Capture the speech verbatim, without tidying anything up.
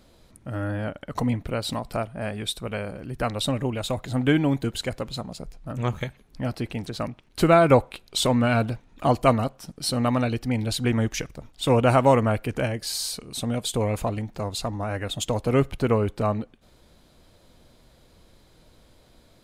Jag kom in på det snart här. Just vad det är lite andra sådana roliga saker som du nog inte uppskattar på samma sätt. Men okay. Jag tycker det är intressant. Tyvärr dock, som med allt annat, så när man är lite mindre så blir man uppköpta. Så det här varumärket ägs, som jag förstår i alla fall, inte av samma ägare som startar upp det då, utan